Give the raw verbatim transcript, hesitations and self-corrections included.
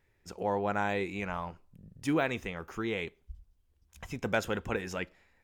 or when I, you know, do anything or create, I think the best way to put it is like,